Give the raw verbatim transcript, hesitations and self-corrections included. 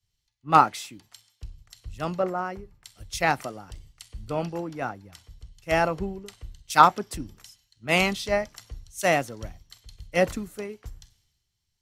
mock shoe, jambalaya, a chaffalaya, gumbo yaya, catahula, chopper tulas, man shack, sazerac, etouffee,